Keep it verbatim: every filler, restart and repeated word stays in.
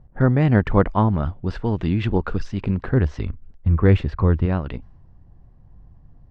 Her manner toward Alma was full of the usual Kosekin courtesy and gracious cordiality.